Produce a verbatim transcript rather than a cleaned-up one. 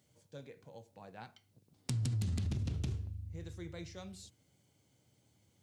Don't get put off by that. Hear the free bass drums?